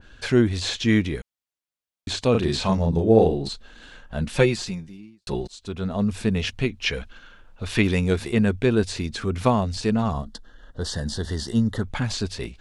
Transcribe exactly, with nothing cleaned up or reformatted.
through his studio. Studies hung on the walls, and facing the easel stood an unfinished picture, a feeling of inability to advance in art, a sense of his incapacity